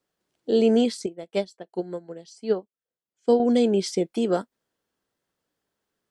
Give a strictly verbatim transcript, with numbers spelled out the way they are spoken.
L'inici d'aquesta commemoració fou una iniciativa